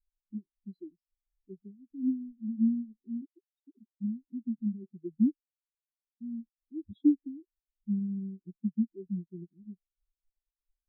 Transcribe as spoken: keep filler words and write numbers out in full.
issues. Dus we hebben nu een even een beetje de diep. Opzoeken. Het gebied is natuurlijk eigenlijk